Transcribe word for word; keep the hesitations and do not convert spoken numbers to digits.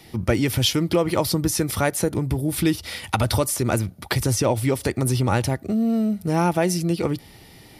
Bei ihr verschwimmt, glaube ich, auch so ein bisschen Freizeit und beruflich, aber trotzdem, also du kennst das ja auch, wie oft denkt man sich im Alltag, hm, ja, weiß ich nicht, ob ich